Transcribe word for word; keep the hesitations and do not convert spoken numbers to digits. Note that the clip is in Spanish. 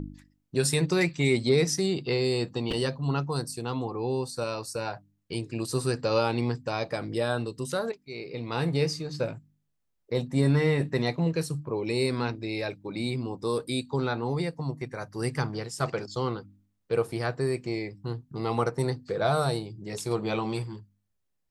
Yo siento de que Jesse eh, tenía ya como una conexión amorosa, o sea, e incluso su estado de ánimo estaba cambiando. Tú sabes de que el man Jesse, o sea, él tiene, tenía como que sus problemas de alcoholismo, todo, y con la novia como que trató de cambiar esa persona. Pero fíjate de que mm, una muerte inesperada y Jesse volvió a lo mismo.